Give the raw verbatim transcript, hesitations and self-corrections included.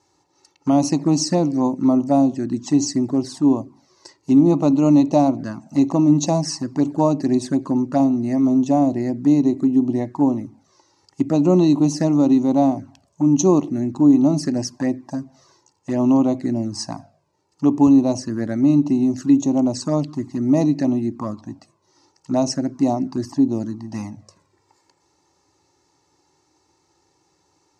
Ma se quel servo malvagio dicesse in cuor suo: il mio padrone tarda, e cominciasse a percuotere i suoi compagni, a mangiare e a bere con gli ubriaconi, il padrone di quel servo arriverà un giorno in cui non se l'aspetta e a un'ora che non sa. Lo punirà severamente e gli infliggerà la sorte che meritano gli ipocriti. Là sarà pianto e stridore di denti.